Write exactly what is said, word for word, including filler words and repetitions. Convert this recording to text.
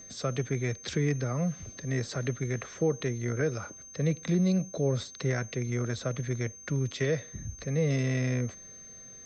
certificate three down, then certificate four take you rela. Then cleaning course they take you certificate two che, then